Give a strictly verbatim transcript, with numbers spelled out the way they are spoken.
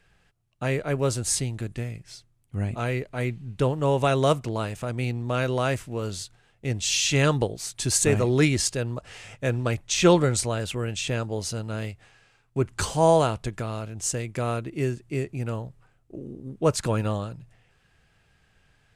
I, I wasn't seeing good days. Right. I, I don't know if I loved life. I mean, my life was in shambles, to say right. the least, and and my children's lives were in shambles, and I would call out to God and say, God, is it, you know, what's going on?